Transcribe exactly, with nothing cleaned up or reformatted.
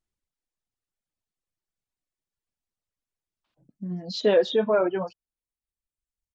嗯，是是会有这种